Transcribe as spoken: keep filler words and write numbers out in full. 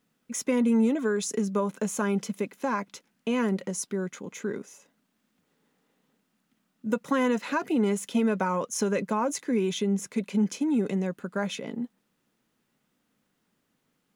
Expanding universe is both a scientific fact and a spiritual truth. The plan of happiness came about so that God's creations could continue in their progression.